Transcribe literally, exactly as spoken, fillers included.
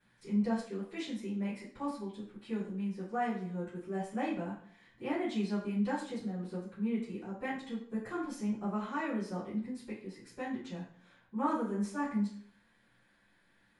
Industrial efficiency makes it possible to procure the means of livelihood with less labor, the energies of the industrious members of the community are bent to the compassing of a higher result in conspicuous expenditure, rather than slackened